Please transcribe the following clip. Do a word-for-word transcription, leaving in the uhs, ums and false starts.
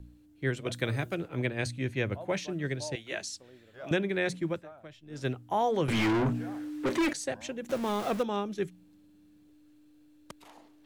Here's what's going to happen. I'm going to ask you if you have a question. You're going to say yes. And then I'm going to ask you what that question is. And all of you, with the exception of the, mom, of the moms, if